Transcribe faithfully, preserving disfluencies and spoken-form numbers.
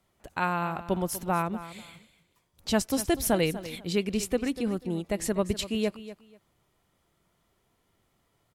a pomoct vám. Často jste psali, že když jste byli těhotní, tak se babičky jako